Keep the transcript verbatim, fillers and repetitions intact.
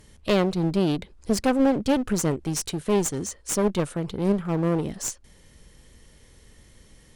And, indeed, his government did present these two phases, so different and inharmonious.